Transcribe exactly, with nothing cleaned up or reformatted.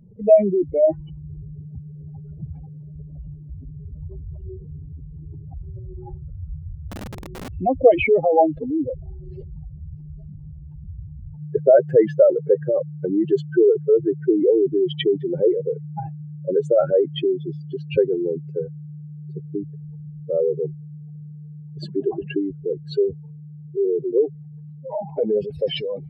Dang deep there. Not quite sure how long to leave it. If that tide's starting to pick up and you just pull it, for every pull all you do is changing the height of it. Aye. And it's that height change is just triggering them to, to feed rather than the speed of retrieve, like so. There we go. And there's a fish on.